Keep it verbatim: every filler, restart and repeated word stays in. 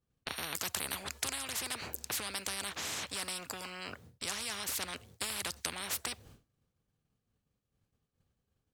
Katriina Huttunen oli siinä suomentajana. Ja niin kun Yahya Hassan on ehdottomasti